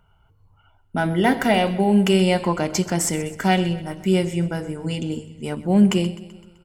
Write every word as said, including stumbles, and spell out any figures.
Mamlaka ya bunge yako katika serikali na pia vyumba viwili vya bunge